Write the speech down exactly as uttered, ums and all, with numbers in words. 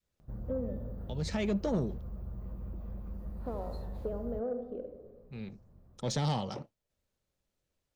嗯，我们猜一个动物。好，行，没问题。嗯，我想好了。